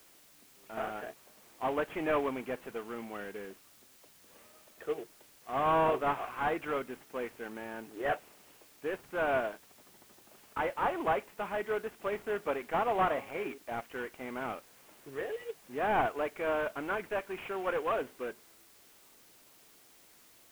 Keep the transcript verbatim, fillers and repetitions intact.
Uh, okay. I'll let you know when we get to the room where it is. Cool. Oh, the hydro displacer, man. Yep. This, uh, I I liked the hydro displacer, but it got a lot of hate after it came out. Really? Yeah, like, uh, I'm not exactly sure what it was, but